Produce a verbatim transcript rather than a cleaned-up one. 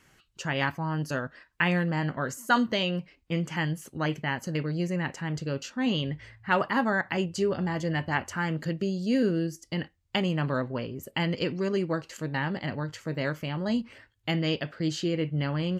triathlons or Ironman or something intense like that. So they were using that time to go train. However, I do imagine that that time could be used in any number of ways. And it really worked for them and it worked for their family. And they appreciated knowing